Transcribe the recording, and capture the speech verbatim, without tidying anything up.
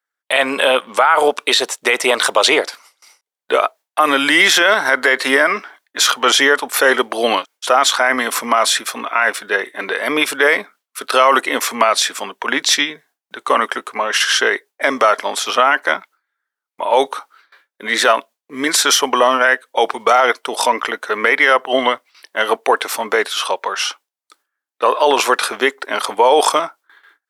En uh, waarop is het D T N gebaseerd? De analyse, het D T N, is gebaseerd op vele bronnen. Staatsgeheime informatie van de A I V D en de M I V D, vertrouwelijke informatie van de politie, de Koninklijke Marechaussee en Buitenlandse Zaken, maar ook, en die zijn minstens zo belangrijk, openbare toegankelijke mediabronnen en rapporten van wetenschappers. Dat alles wordt gewikt en gewogen